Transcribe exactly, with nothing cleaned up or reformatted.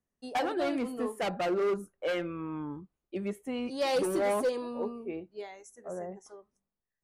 I don't know if it's still Sabalo's. Um, if it's still yeah, it's still the same. Okay, yeah, it's still the same. So